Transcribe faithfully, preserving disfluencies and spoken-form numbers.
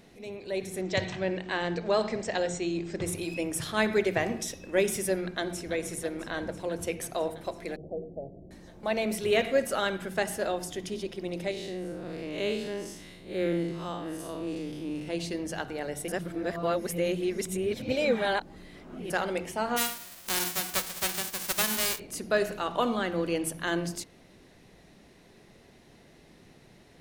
Good evening, ladies and gentlemen, and welcome to L S E for this evening's hybrid event, Racism, Anti-Racism and the Politics of Popular Culture. My name is Lee Edwards. I'm Professor of Strategic Communications Communications at the L S E. To both our online audience and to